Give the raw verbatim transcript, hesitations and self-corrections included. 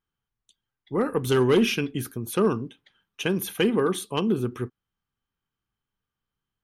Where observation is concerned, chance favors only the prepared.